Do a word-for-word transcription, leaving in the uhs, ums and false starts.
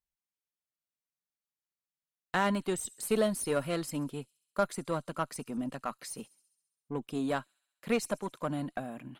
Äänitys Silensio Helsinki kaksituhattakaksikymmentäkaksi. Lukija Krista Putkonen Örn.